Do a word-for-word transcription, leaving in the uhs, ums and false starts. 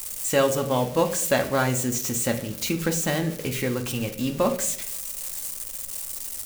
Sales of all books, that rises to seventy-two percent if you're looking at ebooks.